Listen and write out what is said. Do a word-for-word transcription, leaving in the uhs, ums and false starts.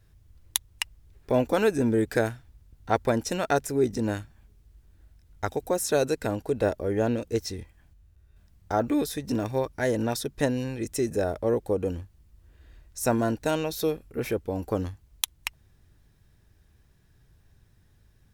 Pɔnkɔ no dzi mbirka. Apɔnkye no atsew egyina. Akokɔsradze kanko da ɔwia no ekyir. Adoow nso gyina hɔ ayɛ n'aso pɛn ritsie dza ɔrokɔ do no. Samantam no nso rehwɛ pɔnkɔ no.